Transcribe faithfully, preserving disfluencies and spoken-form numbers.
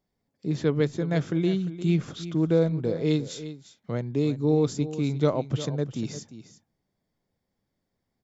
It's basically give students the edge when they go seeking job opportunities.